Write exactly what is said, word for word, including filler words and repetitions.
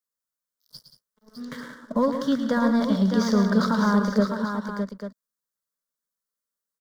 Ол киирдэҕинэ эһиги сылгы хаһаатыгар